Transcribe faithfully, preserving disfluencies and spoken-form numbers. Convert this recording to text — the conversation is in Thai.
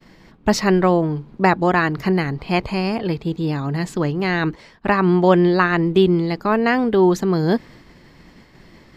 ประชันโรงแบบโบราณขนาดแท้ๆเลยทีเดียวนะสวยงามรำบนลานดินแล้วก็นั่งดูเสมอ